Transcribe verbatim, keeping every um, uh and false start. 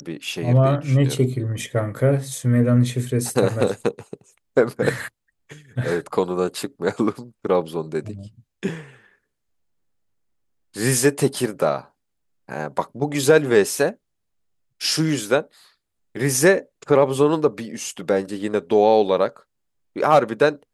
bir şehir diye Ama ne düşünüyorum. çekilmiş kanka? Sümela'nın şifresi standart. Evet. Evet, konudan çıkmayalım. Trabzon dedik. Rize Tekirdağ. He, bak bu güzel vs. Şu yüzden Rize Trabzon'un da bir üstü bence yine doğa olarak. Harbiden